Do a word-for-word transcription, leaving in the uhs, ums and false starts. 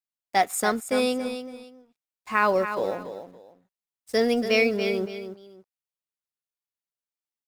that something, something powerful, powerful, something very meaningful